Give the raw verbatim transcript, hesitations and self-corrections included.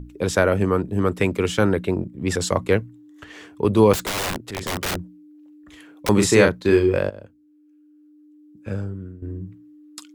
eller så här, hur, man, hur man tänker och känner kring vissa saker. Och då ska till exempel, om vi ser att du eh, um,